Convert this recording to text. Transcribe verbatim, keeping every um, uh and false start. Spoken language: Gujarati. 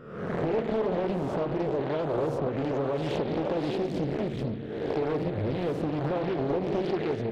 ખરેખર વળી મુસાફરી કરનાર સ્વર્ગની જવાની શક્યતા વિશે ચિંતિત છું. તેનાથી ઘણી અસુવિધા અને વિલંબ થઈ શકે છે.